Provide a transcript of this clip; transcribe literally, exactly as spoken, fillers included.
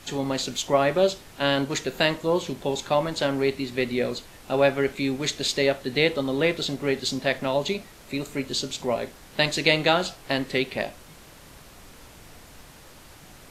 to all my subscribers and wish to thank those who post comments and rate these videos. However, if you wish to stay up to date on the latest and greatest in technology, feel free to subscribe. Thanks again, guys, and take care.